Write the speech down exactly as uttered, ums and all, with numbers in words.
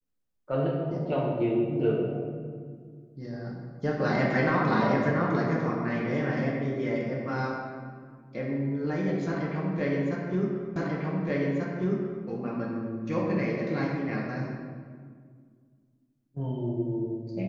Con nít chắc cho một giường cũng được á. Dạ. Chắc là em phải note lại, em phải note lại cái phần này để mà em đi về em ờ, em lấy danh sách, em thống kê danh sách trước, em thống kê danh sách trước. Ủa mà mình chốt cái này deadline khi nào ta? Ừm, chắc